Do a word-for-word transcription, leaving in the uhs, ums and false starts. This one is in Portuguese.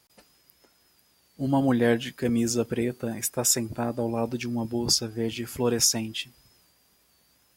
Uma mulher de camisa preta está sentada ao lado de uma bolsa verde fluorescente.